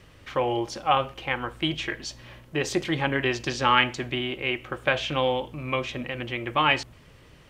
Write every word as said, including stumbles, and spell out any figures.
controls of camera features. The C three hundred is designed to be a professional motion imaging device.